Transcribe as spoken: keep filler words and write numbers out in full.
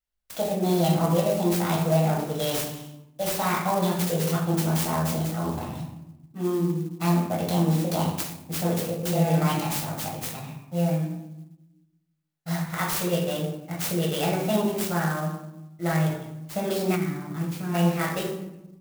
Because me and all the other things that I've learned over the years is that all you have to do is tap into ourselves and it's all better. Mm. Um, but again, we forget. And so it's good to yeah. remind ourselves that it's better. Yeah. Absolutely, absolutely. And I think as well, like, for me now, I try and have this,